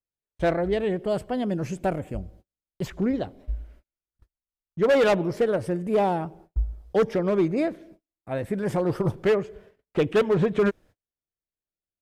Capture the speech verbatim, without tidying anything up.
ferroviarias de toda España menos esta región, excluida. Yo voy a ir a Bruselas el día ocho, nueve y diez a decirles a los europeos que qué hemos hecho en el